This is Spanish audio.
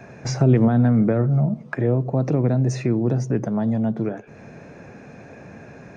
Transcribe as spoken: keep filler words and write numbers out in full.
La raza alemana en Brno creó cuatro grandes figuras de tamaño natural.